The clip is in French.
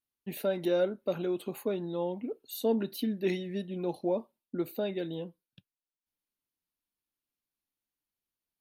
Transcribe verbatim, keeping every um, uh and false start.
Du fingal, parlait autrefois une langue, semble-t-il dérivé du norrois, le fingalien.